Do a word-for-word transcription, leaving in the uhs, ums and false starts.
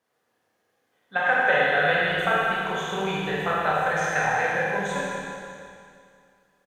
La cappella venne infatti costruita e fatta affrescare per consentire